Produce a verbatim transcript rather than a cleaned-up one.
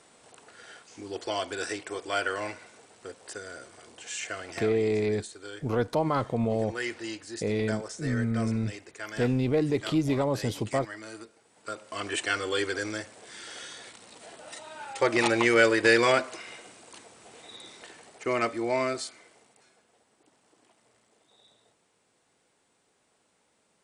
We'll apply a bit of heat to it later on, but uh, I'm just showing how easy it is to do. Retoma como eh, el nivel de kit, digamos, en su parte. But I'm just going to leave it in there. Plug in the new L E D light. Join up your wires.